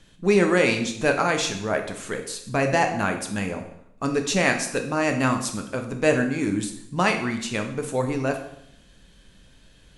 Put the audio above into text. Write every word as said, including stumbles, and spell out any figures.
We arranged that I should write to Fritz by that night's mail, on the chance that my announcement of the better news might reach him before he left